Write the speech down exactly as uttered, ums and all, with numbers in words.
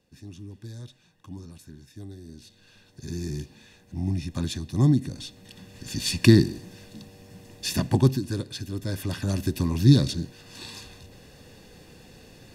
Elecciones europeas como de las elecciones eh, municipales y autonómicas. Es decir, sí que si tampoco te, te, se trata de flagelarte todos los días, ¿eh?